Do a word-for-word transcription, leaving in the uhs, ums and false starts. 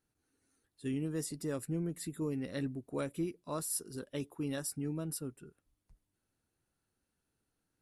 The University of New Mexico in Albuquerque hosts the Aquinas Newman Center.